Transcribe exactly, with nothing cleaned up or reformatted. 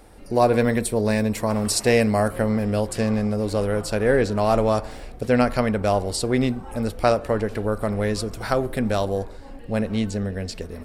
A lot of immigrants will land in Toronto and stay in Markham and Milton and those other outside areas in Ottawa, but they're not coming to Belleville. So we need, in this pilot project, to work on ways of how can Belleville, when it needs immigrants, get in.